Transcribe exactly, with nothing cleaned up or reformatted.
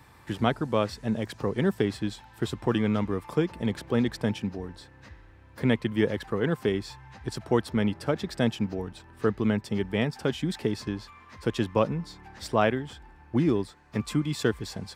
There's Microbus and X Pro interfaces for supporting a number of click and explain extension boards. Connected via X Pro interface, it supports many touch extension boards for implementing advanced touch use cases such as buttons, sliders, wheels, and two D surface sensors.